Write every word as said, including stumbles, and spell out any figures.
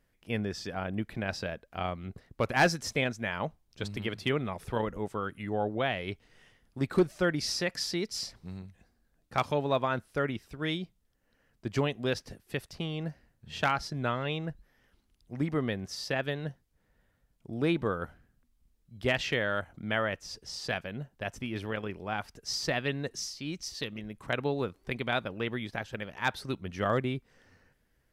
in this uh, new Knesset. Um, but as it stands now, just mm-hmm. to give it to you, and I'll throw it over your way, Likud thirty-six seats, mm-hmm. Kachol Lavan thirty-three, the Joint List fifteen, mm-hmm. Shas nine, Lieberman seven, Labor, Gesher, Meretz seven. That's the Israeli left. Seven seats. I mean, incredible to think about that Labor used to actually have an absolute majority.